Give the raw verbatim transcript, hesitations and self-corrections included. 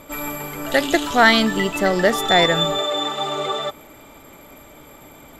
Check the client detail list item.